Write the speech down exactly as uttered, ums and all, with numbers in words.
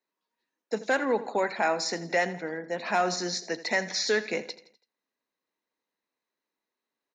the federal courthouse in Denver that houses the Tenth Circuit.